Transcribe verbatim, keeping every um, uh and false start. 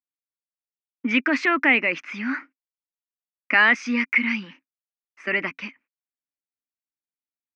自己紹介が必要。カーシア・クライン、それだけ。